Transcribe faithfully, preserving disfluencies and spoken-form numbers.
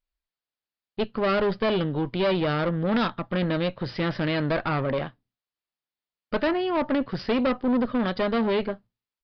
एक बार उसका लंगोटिया यार मोहना अपने नवे खुस्सियां सने अंदर आ वड़िया। पता नहीं वो अपने खुस्से ही बापू नूं दिखाउणा चाहता होएगा